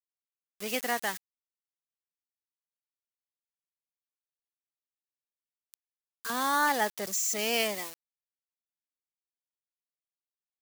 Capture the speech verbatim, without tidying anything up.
¿De qué trata? Ah, la tercera.